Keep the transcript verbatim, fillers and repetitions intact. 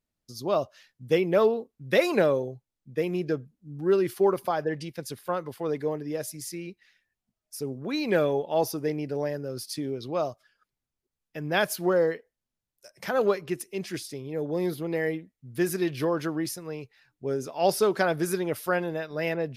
as well. They know, they know they need to really fortify their defensive front before they go into the S E C. So we know also they need to land those two as well. And that's where kind of what gets interesting. You know, Williams Nwaneri visited Georgia recently, was also kind of visiting a friend in Atlanta,